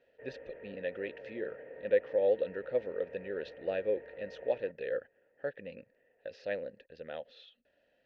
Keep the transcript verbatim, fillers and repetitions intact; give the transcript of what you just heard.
This put me in a great fear, and I crawled under cover of the nearest live oak and squatted there, hearkening, as silent as a mouse.